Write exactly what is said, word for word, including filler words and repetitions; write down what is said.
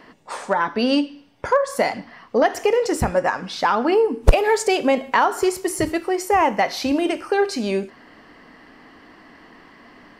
crappy person. Let's get into some of them, shall we? In her statement, Elsie specifically said that she made it clear to you